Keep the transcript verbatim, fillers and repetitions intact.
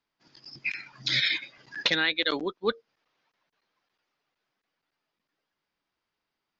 Can I get a woot woot?